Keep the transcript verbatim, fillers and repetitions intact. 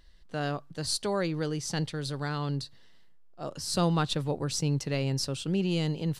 The the story really centers around uh, so much of what we're seeing today in social media and influence.